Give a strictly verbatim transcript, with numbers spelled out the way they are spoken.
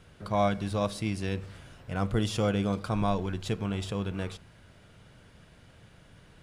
Hard this off season, and I'm pretty sure they're gonna come out with a chip on their shoulder next year.